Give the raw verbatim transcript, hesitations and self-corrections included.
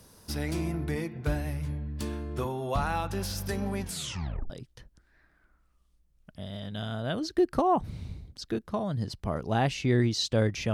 Saying Big Bang, the wildest thing we'd liked. And uh, that was a good call. It's a good call on his part. Last year he started showing